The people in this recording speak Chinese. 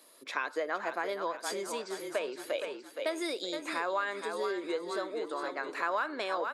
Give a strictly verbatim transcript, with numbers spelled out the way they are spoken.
查之类，然后才发现说其实是一只狒狒。但是以台湾就是原生物种来讲，台湾没有